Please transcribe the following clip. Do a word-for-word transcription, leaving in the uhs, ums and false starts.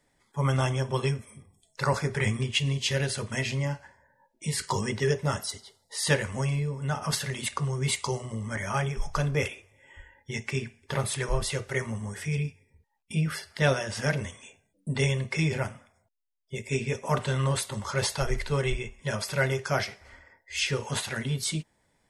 Поминання були трохи пригнічені через обмеження із ковід дев'ятнадцять з церемонією на австралійському військовому меморіалі у Канбері, який транслювався в прямому ефірі і в телезверненні. Дейн Кейгран, який є орденоносцем Хреста Вікторії для Австралії, каже, що австралійці